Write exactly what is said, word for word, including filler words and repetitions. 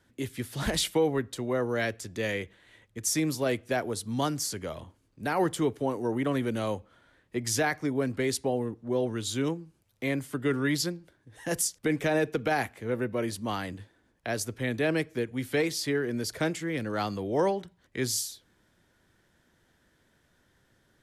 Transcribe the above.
If you flash forward to where we're at today, it seems like that was months ago. Now we're to a point where we don't even know exactly when baseball will resume, and for good reason. That's been kind of at the back of everybody's mind, as the pandemic that we face here in this country and around the world is